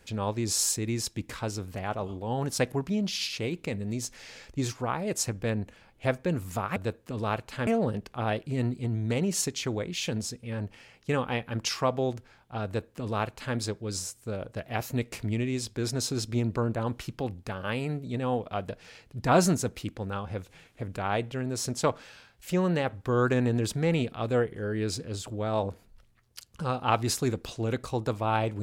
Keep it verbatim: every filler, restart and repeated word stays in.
in all these cities because of that alone. It's like we're being shaken, and these these riots have been have been violent, that a lot of times violent uh, in in many situations. And you know, I, I'm troubled uh, that a lot of times it was the the ethnic communities, businesses being burned down, people dying. You know, uh, the, dozens of people now have have died during this, and so feeling that burden. And there's many other areas as well. Uh, obviously, the political divide. We